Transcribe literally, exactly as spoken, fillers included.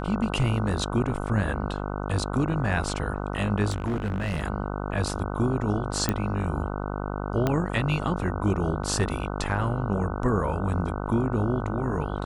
He became as good a friend, as good a master, and as good a man as the good old city knew, or any other good old city, town, or borough in the good old world.